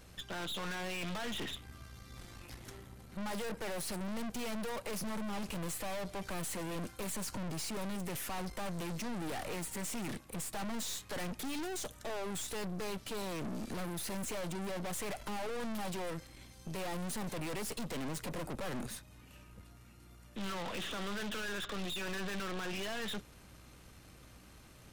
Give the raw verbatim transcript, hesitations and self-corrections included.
esta zona de embalses. Mayor, pero según entiendo, es normal que en esta época se den esas condiciones de falta de lluvia. Es decir, ¿estamos tranquilos o usted ve que la ausencia de lluvias va a ser aún mayor de años anteriores y tenemos que preocuparnos? No, estamos dentro de las condiciones de normalidad. Eso